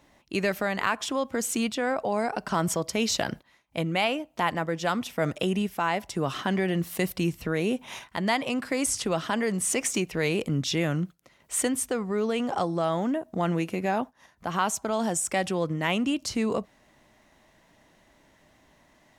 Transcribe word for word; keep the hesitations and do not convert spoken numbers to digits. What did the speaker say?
either for an actual procedure or a consultation. In May, that number jumped from eighty-five to one hundred fifty-three and then increased to one hundred sixty-three in June. Since the ruling alone one week ago, the hospital has scheduled ninety-two